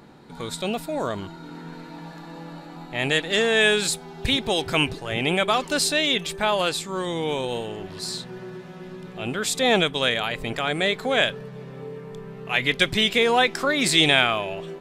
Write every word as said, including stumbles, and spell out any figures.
post on the forum. And it is people complaining about the Sage Palace rules. Understandably, I think I may quit. I get to P K like crazy now.